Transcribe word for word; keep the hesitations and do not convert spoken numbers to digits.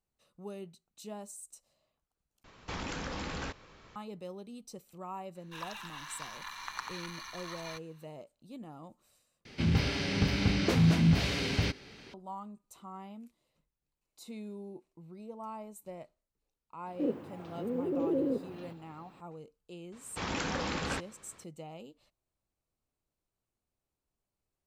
would just my ability to thrive and love myself in a way that, you know, a long time to realize that I can love my body here and now, how it is, how it exists today.